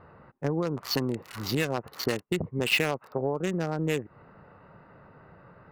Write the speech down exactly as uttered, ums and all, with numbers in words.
Awal-nsen itezzi ɣef tsertit mačči ɣef tɣuri neɣ anadi.